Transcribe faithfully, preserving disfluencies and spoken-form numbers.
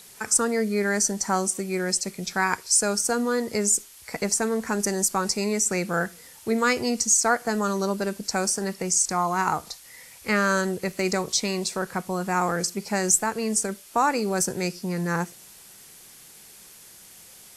acts on your uterus and tells the uterus to contract. So if someone is, if someone comes in in spontaneous labor, we might need to start them on a little bit of Pitocin if they stall out and if they don't change for a couple of hours, because that means their body wasn't making enough